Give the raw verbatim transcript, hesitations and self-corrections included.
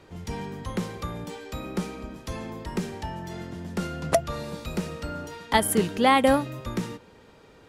azul claro,